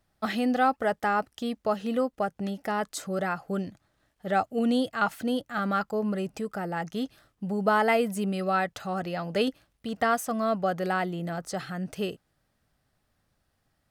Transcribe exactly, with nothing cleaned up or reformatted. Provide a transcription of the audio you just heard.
महेन्द्र प्रतापकी पहिलो पत्नीका छोरा हुन् र उनी आफ्नी आमाको मृत्युका लागि बुबालाई जिम्मेवार ठहऱ्याउँदै पितासँग बदला लिन चाहन्थे।